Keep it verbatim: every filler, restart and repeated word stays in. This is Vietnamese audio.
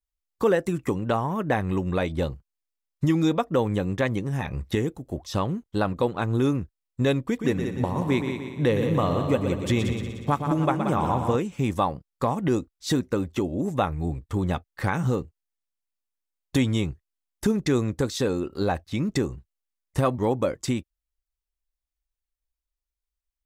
Có lẽ tiêu chuẩn đó đang lung lay dần. Nhiều người bắt đầu nhận ra những hạn chế của cuộc sống, làm công ăn lương, nên quyết định bỏ việc để mở doanh nghiệp riêng hoặc buôn bán nhỏ với hy vọng có được sự tự chủ và nguồn thu nhập khá hơn. Tuy nhiên, thương trường thực sự là chiến trường, theo Robert T.